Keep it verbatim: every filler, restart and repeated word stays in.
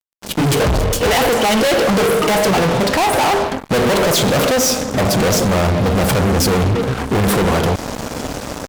Im ersten Blind-Date und das erste Mal im Podcast auch? Der Podcast schon öfters, aber zum ersten Mal mit einer fremden Person ohne Vorbereitung.